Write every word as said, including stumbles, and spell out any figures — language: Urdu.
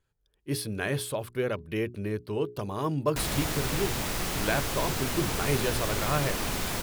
اس نئے سافٹ ویئر اپ ڈیٹ نے تو تمام بگز ٹھیک کر دیے۔ لیپ ٹاپ بالکل نئے جیسا لگ رہا ہے!